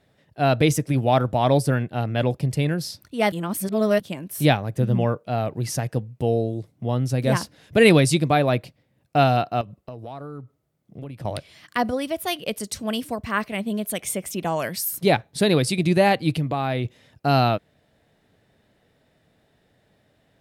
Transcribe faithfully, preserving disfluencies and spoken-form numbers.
uh, basically water bottles. They're in uh, metal containers. Yeah, you know, little cans. Yeah, like they're the more uh, recyclable ones, I guess. Yeah. But anyways, you can buy like uh, a, a water, what do you call it? I believe it's like, it's a twenty-four pack and I think it's like sixty dollars. Yeah. So anyways, you can do that. You can buy... Uh,